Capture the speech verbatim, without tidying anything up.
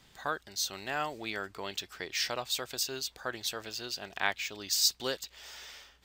part, and so now we are going to create shutoff surfaces, parting surfaces, and actually split